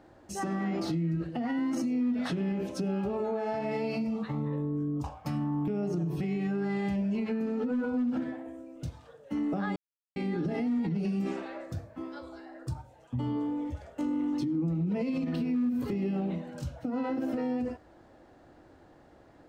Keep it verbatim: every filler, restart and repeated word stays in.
Beside you as you drift away, 'cause I'm feeling you, I'm feeling me. Do I make you feel perfect?